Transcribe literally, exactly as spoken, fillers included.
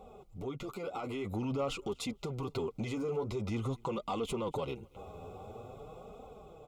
বৈঠকের আগে গুরুদাস ও চিত্তব্রত নিজেদের মধ্যে দীর্ঘক্ষণ আলোচনা করেন।